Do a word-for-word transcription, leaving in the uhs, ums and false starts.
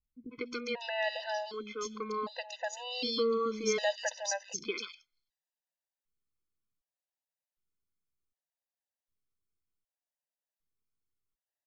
Yo también me he alejado mucho como de mis amigos y de las personas que quiero.